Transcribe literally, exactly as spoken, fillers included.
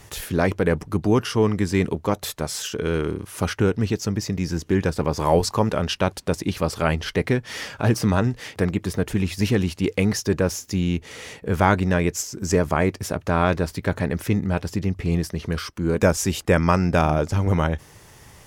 vielleicht bei der Geburt schon gesehen, oh Gott, das äh, verstört mich jetzt so ein bisschen, dieses Bild, dass da was rauskommt, anstatt dass ich was reinstecke als Mann. Dann gibt es natürlich sicherlich die Ängste, dass die Vagina jetzt sehr weit ist ab da, dass die gar kein Empfinden mehr hat, dass die den Penis nicht mehr spürt, dass sich der Mann da, sagen wir mal,